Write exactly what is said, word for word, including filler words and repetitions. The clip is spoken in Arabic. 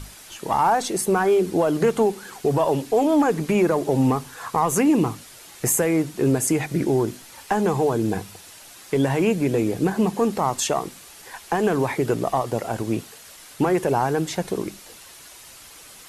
وعاش إسماعيل ووالدته وبقوا أمة كبيرة وأمة عظيمة. السيد المسيح بيقول أنا هو الماء اللي هيجي ليا مهما كنت عطشان، أنا الوحيد اللي أقدر أرويك، مية العالم مش هترويك.